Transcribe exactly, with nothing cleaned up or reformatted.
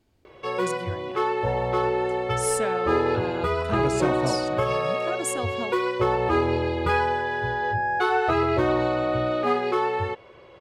is gearing up. So uh, kind of a self-help. Kind of a self-help.